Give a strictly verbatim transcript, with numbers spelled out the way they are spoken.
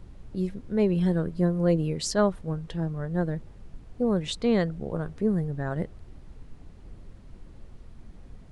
You've maybe had a young lady yourself one time or another. You'll understand what I'm feeling about it.